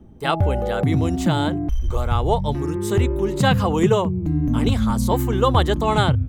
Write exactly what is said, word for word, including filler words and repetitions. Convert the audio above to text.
त्या पंजाबी मनशान घरावो अमृतसरी कुल्चा खावयलो आनी हांसो फुल्लो म्हाज्या तोंडार.